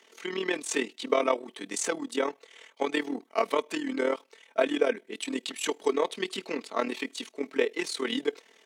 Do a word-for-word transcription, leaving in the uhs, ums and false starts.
Fluminense qui barre la route des Saoudiens. Rendez-vous à vingt et une heures. Al Hilal est une équipe surprenante mais qui compte un effectif complet et solide.